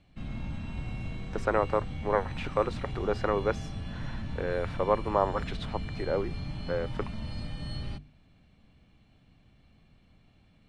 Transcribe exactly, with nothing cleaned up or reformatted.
في ثانوي يعتبر ما رحتش خالص، رحت اولى ثانوي بس. آه، فبرضه ما عملتش صحاب كتير قوي. آه، في